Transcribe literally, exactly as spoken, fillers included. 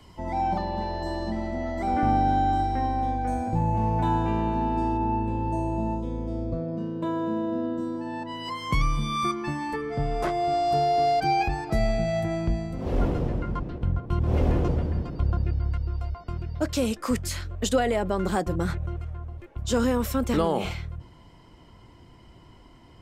Ok, écoute, je dois aller à Bandra demain. J'aurai enfin terminé. Non.